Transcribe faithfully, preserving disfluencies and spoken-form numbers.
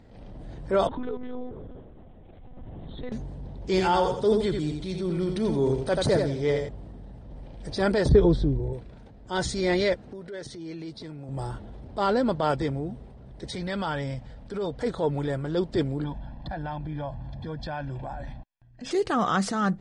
အဲ့တော့အခုလိုမျိုးအင်အားအသုံးပြုပြီးပြည်သူလူထုကိုတပ်ဖြတ်နေတဲ့အကြမ်းဖက်စစ်အုပ်စုကိုအာဆီယံရဲ့ပူးတွဲစစ်ရေးလေ့ကျင့်မှုမှာပါလဲမပါသင့်ဘူးတစ်ချိန်တည်းမှာရင်သူတို့ဖိတ်ခေါ်မှုလည်းမလုပ်သင့်ဘူးလို့ထပ်လောင်းပြီးတော့ပြောကြားလိုပါတယ်အရှေ့တောင်အာရှ